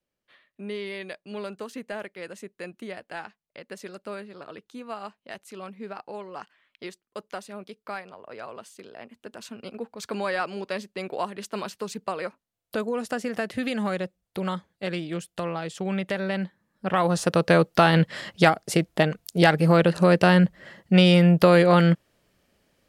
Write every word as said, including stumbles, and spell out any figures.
niin mulla on tosi tärkeää sitten tietää, että sillä toisella oli kivaa ja että sillä on hyvä olla. Ja just ottaa se johonkin kainaloon ja olla silleen, että tässä on niin kuin, koska mua jää muuten sitten niin kuin ahdistamassa tosi paljon. Toi kuulostaa siltä, että hyvin hoidettuna, eli just tollain suunnitellen, rauhassa toteuttaen ja sitten jälkihoidot hoitaen, niin toi on